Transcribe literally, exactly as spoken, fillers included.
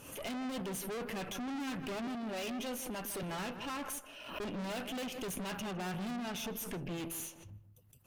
Ende des Volcatuna-Gammon Ranges Nationalparks und nördlich des Matawarina-Schutzgebiets.